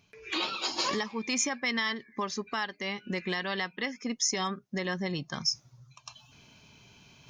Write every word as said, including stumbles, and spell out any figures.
La justicia penal, por su parte, declaró la prescripción de los delitos.